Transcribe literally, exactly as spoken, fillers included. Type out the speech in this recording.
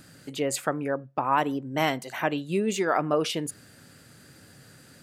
messages from your body meant and how to use your emotions